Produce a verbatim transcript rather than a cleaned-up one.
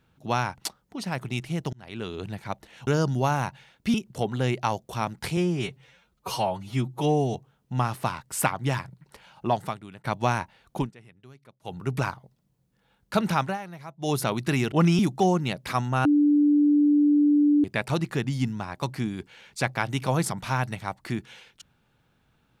ว่าผู้ชายคนนี้เท่ตรงไหนเหรอนะครับเริ่มว่าพี่ผมเลยเอาความเท่ของฮิวโก้มาฝากสามอย่างลองฟังดูนะครับว่าคุณจะเห็นด้วยกับผมหรือเปล่าคำถามแรกนะครับโบสาวิตรีวันนี้ฮิวโก้เนี่ยทำมาแต่เท่าที่เคยได้ยินมาก็คือจากการที่เขาให้สัมภาษณ์นะครับคือ